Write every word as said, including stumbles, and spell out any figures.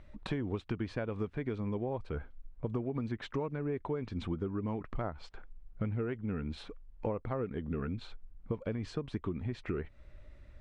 Too was to be said of the figures on the water, of the woman's extraordinary acquaintance with the remote past, and her ignorance, or apparent ignorance, of any subsequent history.